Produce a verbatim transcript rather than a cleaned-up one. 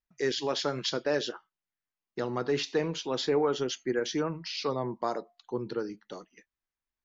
és la sensatesa, i al mateix temps les seues aspiracions són en part contradictòries.